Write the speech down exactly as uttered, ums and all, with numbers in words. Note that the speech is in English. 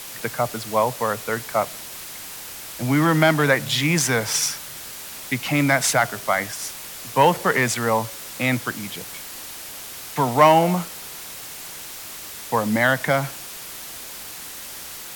the cup as well for our third cup. And we remember that Jesus became that sacrifice, both for Israel and for Egypt. For Rome, for America,